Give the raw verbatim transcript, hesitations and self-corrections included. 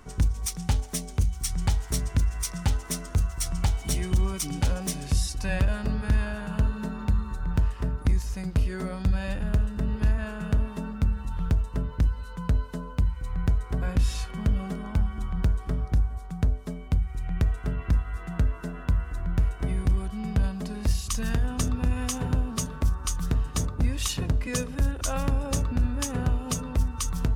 Give it up, man.